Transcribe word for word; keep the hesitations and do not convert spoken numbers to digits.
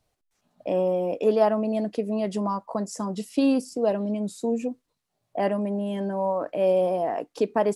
É, ele era um menino que vinha de uma condição difícil, era um menino sujo, era um menino é, que parecia